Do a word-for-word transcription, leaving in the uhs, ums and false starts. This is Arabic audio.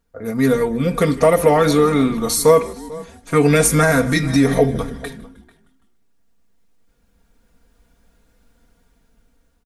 جميلة أوي. وممكن تعرف لو عايز وائل الجسار، في أغنية اسمها بدي حبك.